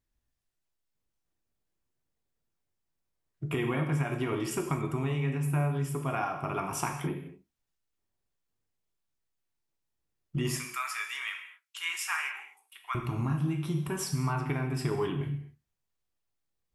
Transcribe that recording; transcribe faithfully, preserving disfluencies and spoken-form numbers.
Ok, voy a empezar yo. ¿Listo? Cuando tú me digas ya estás listo para, para la masacre. Listo, entonces dime, ¿qué es algo que cuanto más le quitas, más grande se vuelve?